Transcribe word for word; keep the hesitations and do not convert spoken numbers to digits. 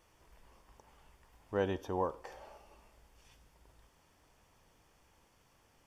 ready to work.